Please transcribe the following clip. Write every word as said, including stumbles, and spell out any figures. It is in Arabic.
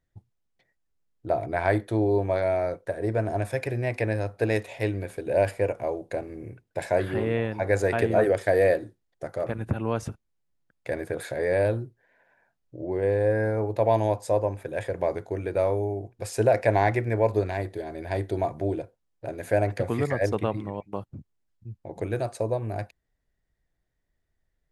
لا نهايته ما تقريبا، انا فاكر ان هي كانت طلعت حلم في الاخر، او كان تخيل او خيال، حاجه زي كده. ايوه ايوه، خيال، افتكرت. كانت هلوسة. كانت الخيال. و... وطبعا هو اتصدم في الاخر بعد كل ده و... بس لا، كان عاجبني برضو نهايته، يعني نهايته مقبوله، لان فعلا احنا كان في كلنا خيال اتصدمنا كبير. والله. وكلنا اتصدمنا.